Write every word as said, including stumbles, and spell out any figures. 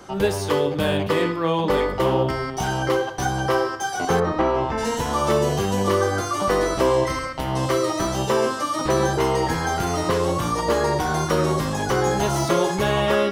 This old man came rolling home. This old man